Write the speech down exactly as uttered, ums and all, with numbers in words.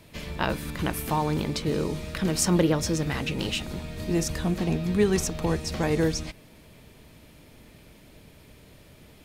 of kind of falling into kind of somebody else's imagination. This company really supports writers.